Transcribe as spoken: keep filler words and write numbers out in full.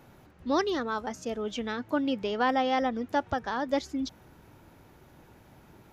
మౌని అమావాస్య రోజున కొన్ని దేవాలయాలను తప్పక దర్శించ